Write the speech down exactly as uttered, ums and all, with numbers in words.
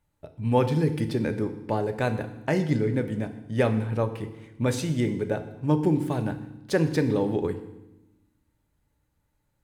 Modular kitchen ꯑꯗꯨ ꯄꯥꯜꯂꯀꯥꯟꯗ ꯑꯩꯒꯤ ꯂꯣꯏꯅꯕꯤꯅ ꯌꯥꯝꯅ ꯍꯔꯥꯎꯈꯤ꯫ ꯃꯁꯤ ꯌꯦꯡꯕꯗ ꯃꯄꯨꯡ ꯐꯥꯅ ꯆꯪ ꯆꯪ ꯂꯥꯎꯕ ꯑꯣꯏ꯫